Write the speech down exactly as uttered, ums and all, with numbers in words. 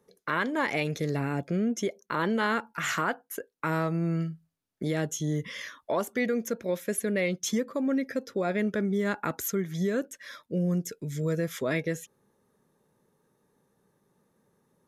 Anna eingeladen. Die Anna hat ähm, ja die Ausbildung zur professionellen Tierkommunikatorin bei mir absolviert und wurde voriges